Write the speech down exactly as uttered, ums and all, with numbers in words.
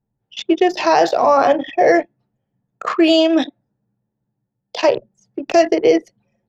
She just has on her cream tights because it is